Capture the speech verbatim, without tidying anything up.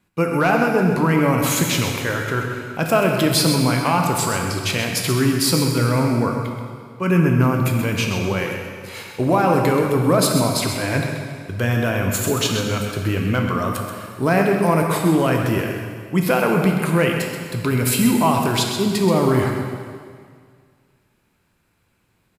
But rather than bring on a fictional character, I thought I'd give some of my author friends a chance to read some of their own work, but in a non-conventional way. A while ago, the Rust Monster Band, the band I am fortunate enough to be a member of, landed on a cool idea. We thought it would be great to bring a few authors into our re-